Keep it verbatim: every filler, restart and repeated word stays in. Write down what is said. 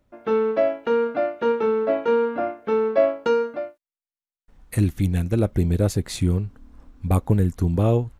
El final de la primera sección va con el tumbado